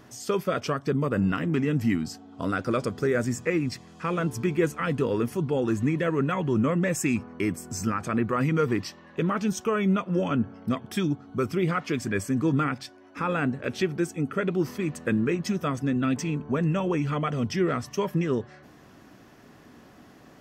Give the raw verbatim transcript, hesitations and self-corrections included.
so far attracted more than nine million views. Unlike a lot of players his age, Haaland's biggest idol in football is neither Ronaldo nor Messi, it's Zlatan Ibrahimovic. Imagine scoring not one, not two, but three hat-tricks in a single match. Haaland achieved this incredible feat in May two thousand nineteen when Norway hammered Honduras twelve nil.